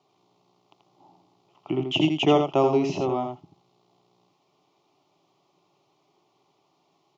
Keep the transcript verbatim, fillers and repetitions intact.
включи черта лысого